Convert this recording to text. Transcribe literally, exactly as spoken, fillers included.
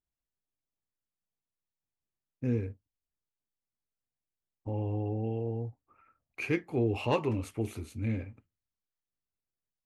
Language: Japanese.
ええ。おー、結構ハードなスポーツですね。